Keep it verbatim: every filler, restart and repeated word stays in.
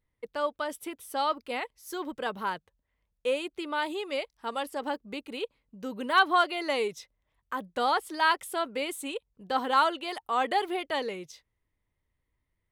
एतय उपस्थित सभकेँ शुभ प्रभात। एहि तिमाहीमे हमर सभक बिक्री दुगुना भऽ गेल अछि आ दस लाखसँ बेसी दोहराओल गेल ऑर्डर भेटल अछि।